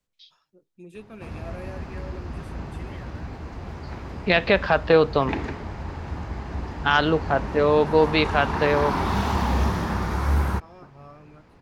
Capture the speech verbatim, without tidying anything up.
मुझे तो नहीं आ रहा यार, ये वाला मुझे समझ ही नहीं आ रहा है। क्या क्या खाते हो तुम? आलू खाते हो, गोभी खाते हो? हाँ हाँ, मैं